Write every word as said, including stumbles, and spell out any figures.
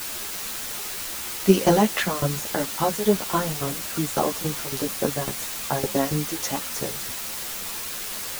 The electrons or positive ions resulting from this event are then detected.